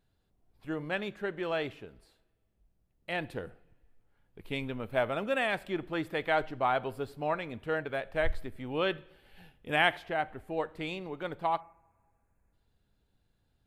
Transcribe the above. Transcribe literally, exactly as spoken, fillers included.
through many tribulations, enter the kingdom of heaven. I'm going to ask you to please take out your Bibles this morning and turn to that text, if you would, in Acts chapter fourteen. We're going to talk